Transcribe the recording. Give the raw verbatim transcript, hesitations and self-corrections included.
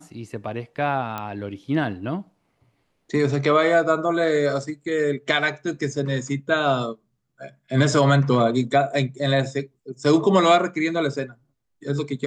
y se parezca al original, ¿no? Sí, o sea, que vaya dándole así que el carácter que se necesita en ese momento, aquí, en, en la, según como lo va requiriendo la escena. Es lo que quiero.